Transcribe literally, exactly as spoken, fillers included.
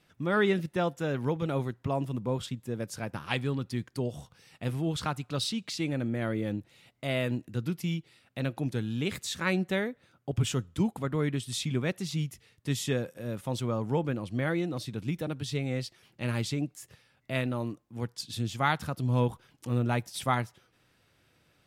Marion vertelt uh, Robin over het plan van de boogschietwedstrijd. Nou, hij wil natuurlijk toch. En vervolgens gaat hij klassiek zingen naar Marion. En dat doet hij. En dan komt er licht, schijnt er, op een soort doek, waardoor je dus de silhouetten ziet tussen uh, van zowel Robin als Marion, als hij dat lied aan het bezingen is. En hij zingt en dan wordt zijn zwaard gaat omhoog en dan lijkt het zwaard